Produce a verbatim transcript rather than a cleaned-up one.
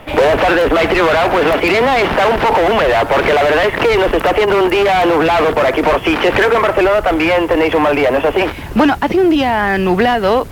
Buenas tardes, Maitri Borao. Pues la sirena está un poco húmeda, porque la verdad es que nos está haciendo un día nublado por aquí por Sitges. Creo que en Barcelona también tenéis un mal día, ¿no es así? Bueno, hace un día nublado,